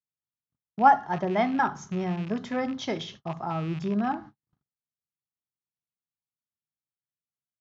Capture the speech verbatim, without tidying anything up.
What are the landmarks near Lutheran Church of Our Redeemer?